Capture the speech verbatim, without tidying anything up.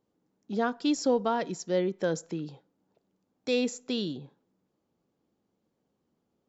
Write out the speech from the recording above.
Yaki Soba is very thirsty tasty